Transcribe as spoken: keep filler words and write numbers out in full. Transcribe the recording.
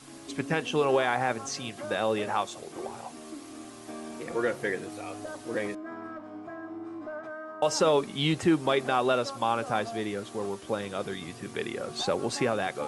It's potential in a way I haven't seen from the Elliott household in a while. Yeah, we're going to figure this out. We're going to. Also, YouTube might not let us monetize videos where we're playing other YouTube videos, so we'll see how that goes.